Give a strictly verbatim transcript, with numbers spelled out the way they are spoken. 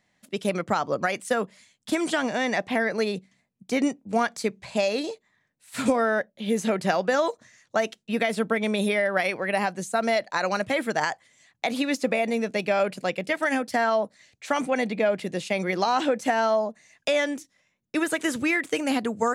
became a problem, right? So Kim Jong-un apparently didn't want to pay for his hotel bill. Like, you guys are bringing me here, right? We're going to have the summit. I don't want to pay for that. And he was demanding that they go to like a different hotel. Trump wanted to go to the Shangri-La Hotel. And it was like this weird thing. They had to work